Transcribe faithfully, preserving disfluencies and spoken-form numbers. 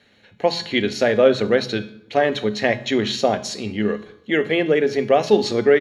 Prosecutors say those arrested plan to attack Jewish sites in Europe. European leaders in Brussels have agreed